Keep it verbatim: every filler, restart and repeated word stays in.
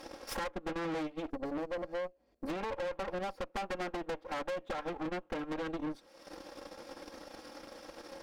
ਸੱਤ ਦਿਨਾਂ ਲਈ ਹੀ ਅਵੇਲੇਬਲ ਹੈ। ਜਿਹੜੇ ਆਰਡਰ ਉਹਨਾਂ ਸੱਤਾਂ ਦਿਨਾਂ ਦੇ ਵਿੱਚ ਆ ਗਏ, ਚਾਹੇ ਉਹਨਾਂ ਕੈਮਰਿਆਂ ਦੀ